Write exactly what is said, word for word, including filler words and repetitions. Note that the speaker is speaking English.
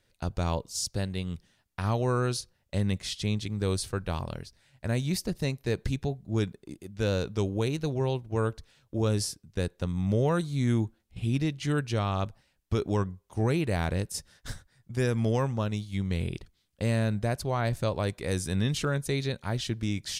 about spending hours and exchanging those for dollars. And I used to think that people would, the the way the world worked was that the more you hated your job but were great at it, the more money you made. And that's why I felt like as an insurance agent, I should be